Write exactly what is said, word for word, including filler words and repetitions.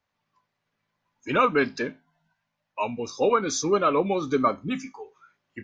Finalmente, ambos jóvenes suben a lomos de Magnífico y